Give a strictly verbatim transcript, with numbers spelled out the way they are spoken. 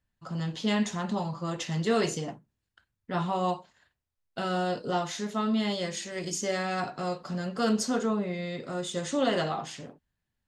可能偏传统和陈旧一些。然后，呃，老师方面也是一些呃，可能更侧重于呃学术类的老师。